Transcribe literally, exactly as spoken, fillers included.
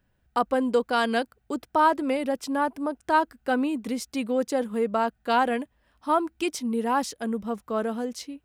अपन दोकानक उत्पादमे रचनात्मकताक कमी दृष्टिगोचर होयबाक कारण हम किछु निराश अनुभव कऽ रहल छी।